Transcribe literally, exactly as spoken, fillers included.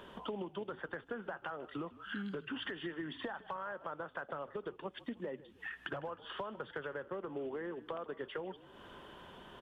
tourne autour de cette espèce d'attente-là, mm. de tout ce que j'ai réussi à faire pendant cette attente-là, de profiter de la vie, puis d'avoir du fun parce que j'avais peur de mourir ou peur de quelque chose.